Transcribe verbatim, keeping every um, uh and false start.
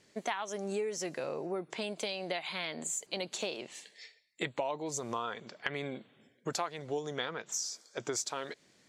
a thousand years ago were painting their hands in a cave. It boggles the mind. I mean, we're talking woolly mammoths at this time.